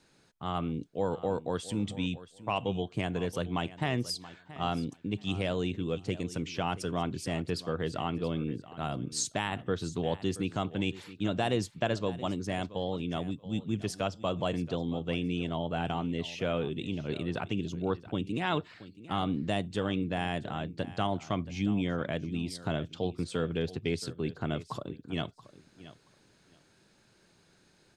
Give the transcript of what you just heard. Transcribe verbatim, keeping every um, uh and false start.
Um, or, or, or soon to be probable candidates like Mike Pence, um, Nikki Haley, who have taken some shots at Ron DeSantis for his ongoing um, spat versus the Walt Disney Company. You know, that is that is about one example. You know, we, we we've discussed Bud Light and Dylan Mulvaney and all that on this show. You know, it is I think it is worth pointing out um, that during that uh, D- Donald Trump Junior at least kind of told conservatives to basically kind of you know.